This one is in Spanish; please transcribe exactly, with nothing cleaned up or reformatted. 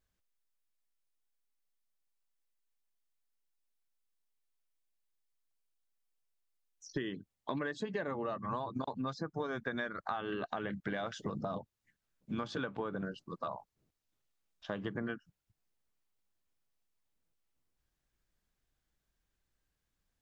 Sí, hombre, eso hay que regularlo, ¿no? No, no se puede tener al, al empleado explotado. No se le puede tener explotado. O sea, hay que tener.